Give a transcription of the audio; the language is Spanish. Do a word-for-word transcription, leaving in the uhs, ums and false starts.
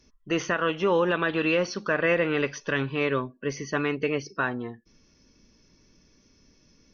Desarrolló la mayoría de su carrera en el extranjero, precisamente en España.